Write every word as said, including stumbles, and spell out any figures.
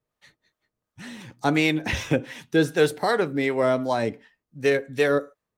I mean, there's there's part of me where I'm like, there there